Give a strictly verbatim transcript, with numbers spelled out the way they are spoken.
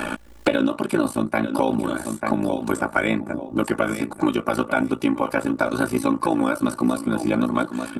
Pero no porque no son tan cómodas como pues aparentan. Lo que pasa es que como yo paso tanto tiempo acá sentado, o sea, sí son cómodas, más cómodas que una silla normal,